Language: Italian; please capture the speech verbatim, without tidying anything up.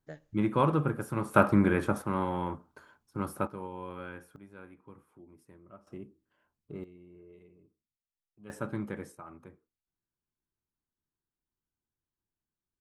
Mi ricordo perché sono stato in Grecia, sono, sono stato eh, sull'isola di Corfù, mi sembra, sì, e- ed è stato interessante.